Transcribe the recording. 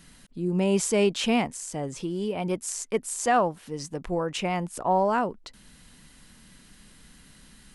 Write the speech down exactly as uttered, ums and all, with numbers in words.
You may say chance, says he, and it's itself is the poor chance all out.